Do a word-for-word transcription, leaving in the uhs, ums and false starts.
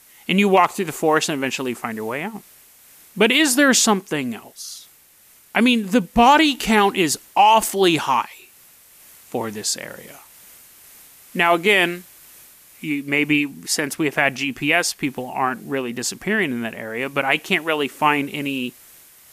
and you walk through the forest and eventually find your way out. But is there something else? I mean, the body count is awfully high for this area. Now again, you, maybe since we've had G P S, people aren't really disappearing in that area, but I can't really find any